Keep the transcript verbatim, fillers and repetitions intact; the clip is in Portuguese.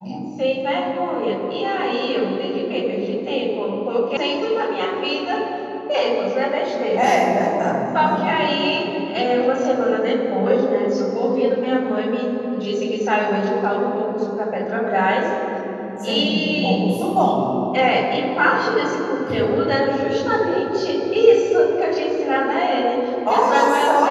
Sem vergonha. E aí eu dediquei, perdi tempo, eu coloquei centro da minha vida erros, né? Besteira. É verdade. Só que aí, é, uma semana depois, né, disso, ouvindo minha mãe me disse que saiu o edital do concurso para a Petrobras Sim, e, concurso bom. é, e parte desse conteúdo era justamente isso que eu tinha ensinado a ele. Que as Olha vergonhas só.